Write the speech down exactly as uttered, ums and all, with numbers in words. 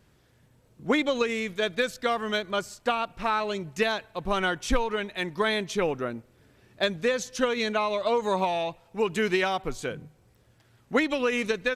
We believe that this government must stop piling debt upon our children and grandchildren, and this trillion dollar overhaul will do the opposite. We believe that this